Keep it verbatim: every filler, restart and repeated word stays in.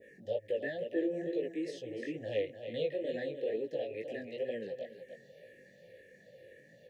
धबधब्यांक पुरवण करपी सरुली न्हंय मेघमलाई पर्वतरांगेंतल्यान निर्माण जाता.